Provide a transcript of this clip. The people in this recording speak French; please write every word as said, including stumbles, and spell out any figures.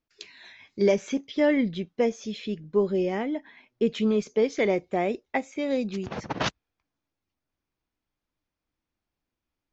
La sépiole du Pacifique boréal est une espèce à la taille assez réduite.